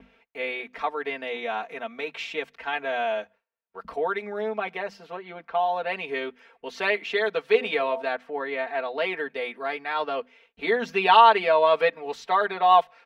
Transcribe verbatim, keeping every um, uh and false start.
a covered in a uh, in a makeshift kind of recording room, I guess is what you would call it. Anywho, we'll say, share the video of that for you at a later date. Right now, though, here's the audio of it, and we'll start it off